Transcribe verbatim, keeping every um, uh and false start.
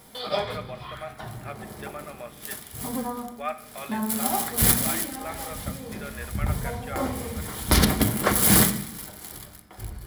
ବର୍ତ୍ତମାନ ସୁଦ୍ଧା ବିଦ୍ୟମାନ ମସଜିଦ୍ ୱାକ୍ ଅଲ୍ ଇସଲାମ ବା ଇସଲାମର ଶକ୍ତିର ନିର୍ମାଣ କାର୍ଯ୍ୟ ଆରମ୍ଭ କରିଛି।